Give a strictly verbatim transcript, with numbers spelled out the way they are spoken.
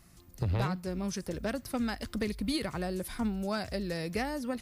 بعد موجة البرد، فما إقبال كبير على الفحم والغاز.